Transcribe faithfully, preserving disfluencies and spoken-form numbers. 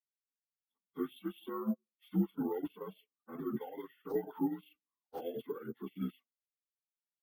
Her sister, Susan Rosas, and her daughter Cheryl Cruz are also actresses.